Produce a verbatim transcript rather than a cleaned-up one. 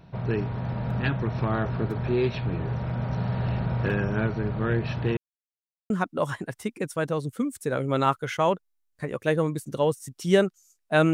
the amplifier for the pH meter. It has a very stable. Hatten auch einen Artikel zweitausendfünfzehn, habe ich mal nachgeschaut, kann ich auch gleich noch ein bisschen draus zitieren, ähm,